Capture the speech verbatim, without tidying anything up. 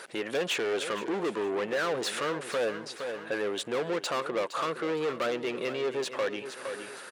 The adventurers from Oogaboo were now his firm friends, and there was no more talk about conquering and binding any of his party.